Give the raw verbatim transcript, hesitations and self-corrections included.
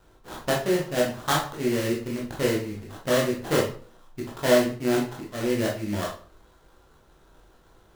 Such an hot area in the page is described as is called empty area remark.